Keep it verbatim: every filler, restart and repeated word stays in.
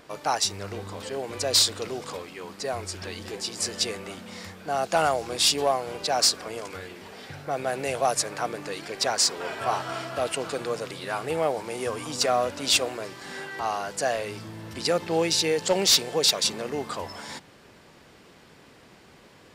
大型的路口，所以我们在十个路口有这样子的一个机制建立。那当然，我们希望驾驶朋友们慢慢内化成他们的一个驾驶文化，要做更多的礼让。另外，我们也有义交弟兄们啊、呃，在比较多一些中型或小型的路口。